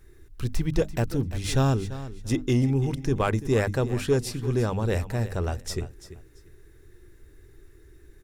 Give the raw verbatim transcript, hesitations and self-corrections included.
পৃথিবীটা এত বিশাল যে এই মুহূর্তে বাড়িতে একা বসে আছি বলে আমার একা একা লাগছে।